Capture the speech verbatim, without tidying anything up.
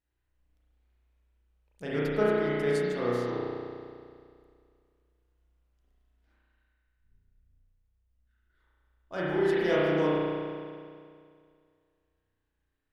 나 여태까지 되게 진짜 알았어. 아니 뭐 이제 그냥 그거